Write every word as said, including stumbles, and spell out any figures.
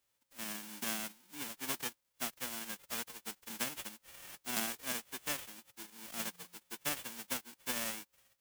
And, uh, you know, if you look at South Carolina's Articles of Convention, uh, uh, secession, excuse me, Articles of Secession, it doesn't say